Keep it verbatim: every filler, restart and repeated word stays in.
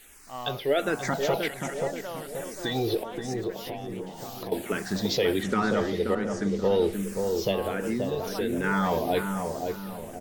Uh, and throughout that track, things are complex. As you say, we started off with a very simple set of ad units, and now I.